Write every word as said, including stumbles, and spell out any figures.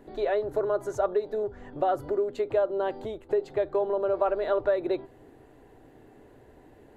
A informace z updateu vás budou čekat na geek tečka com lomeno varmy L P, kde